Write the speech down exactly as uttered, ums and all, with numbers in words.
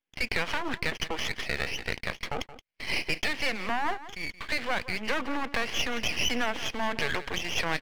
c'est que Raoul Castro succède à Fidel Castro. Et deuxièmement, il prévoit une augmentation du financement de l'opposition